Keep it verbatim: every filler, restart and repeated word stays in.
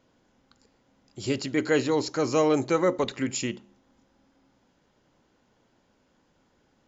я тебе козел сказал нтв подключить